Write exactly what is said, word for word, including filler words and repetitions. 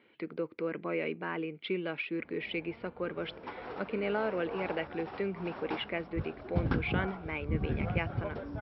Dr. Bajai Bálint csillasürgősségi szakorvost, akinél arról érdeklődtünk, mikor is kezdődik pontosan, mely növények játszanak